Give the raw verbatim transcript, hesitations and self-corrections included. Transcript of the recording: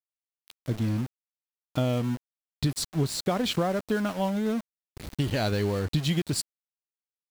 again. Um, did was Scottish Rite up there not long ago? Yeah, they were. Did you get to